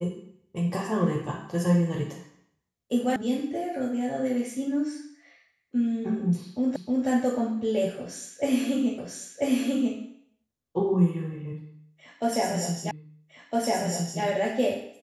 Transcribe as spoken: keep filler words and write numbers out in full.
en casa o depa? ¿Tú estás viviendo ahorita? Igual ambiente rodeado de vecinos, mm, Ujú. un un tanto complejos. Uy, uy, uy. O sea, Sí, bueno, sí, la sí. o sea, Sí, bueno, sí, la sí. verdad es que